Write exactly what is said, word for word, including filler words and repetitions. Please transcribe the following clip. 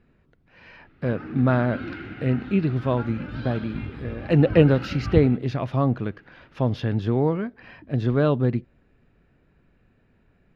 Uh, maar in ieder geval die, bij die... Uh, en, en dat systeem is afhankelijk van sensoren. En zowel bij die